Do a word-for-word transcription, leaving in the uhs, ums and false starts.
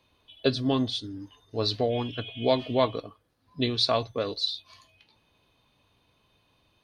Edmondson was born at Wagga Wagga, New South Wales.